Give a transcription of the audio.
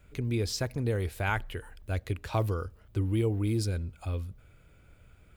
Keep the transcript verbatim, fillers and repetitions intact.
can be a secondary factor that could cover the real reason of